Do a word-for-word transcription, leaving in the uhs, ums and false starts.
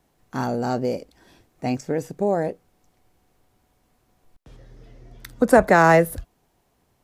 I love it. Thanks for the support. What's up, guys?